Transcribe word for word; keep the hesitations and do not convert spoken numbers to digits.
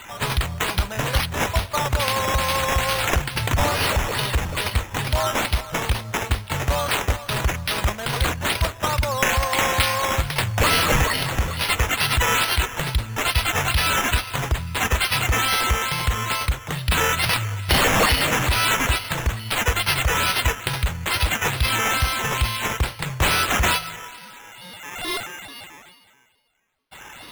No me dejes, por favor. Por, por, por, no me molestes, por favor.